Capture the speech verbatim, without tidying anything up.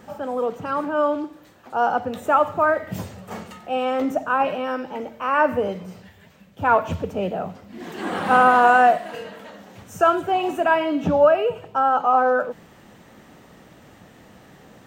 in a little townhome uh, up in South Park, and I am an avid couch potato. Uh, some things that I enjoy uh, are